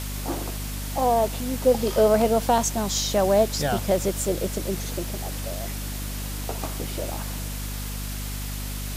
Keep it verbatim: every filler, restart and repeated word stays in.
Uh, can you go to the overhead real fast and I'll show it, just yeah. because it's, a, it's an interesting connect there. Push it off.